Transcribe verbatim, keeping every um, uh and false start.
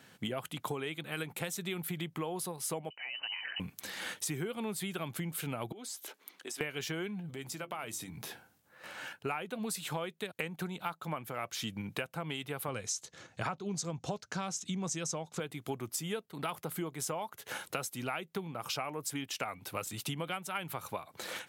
wie auch die Kollegen Alan Cassidy und Philipp Loser Sommer. Sie hören uns wieder am fünften August. Es wäre schön, wenn Sie dabei sind. Leider muss ich heute Anthony Ackermann verabschieden, der Tamedia verlässt. Er hat unseren Podcast immer sehr sorgfältig produziert und auch dafür gesorgt, dass die Leitung nach Charlottesville stand, was nicht immer ganz einfach war.